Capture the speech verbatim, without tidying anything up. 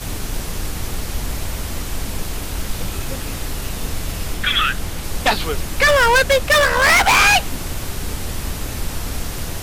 Come on! Yes, Whip! Come on, Whippy! Come on, Whippy!